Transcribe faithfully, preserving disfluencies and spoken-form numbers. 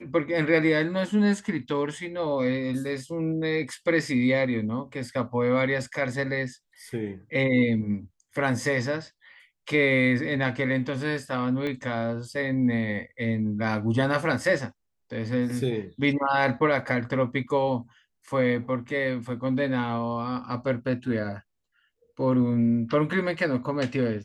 porque en realidad él no es un escritor, sino él es un expresidiario, ¿no? Que escapó de varias cárceles Sí, em, francesas que en aquel entonces estaban ubicadas en, eh, en la Guyana francesa. Entonces él sí, vino a dar por acá el trópico, fue porque fue condenado a, a perpetuidad por un, por un crimen que no cometió.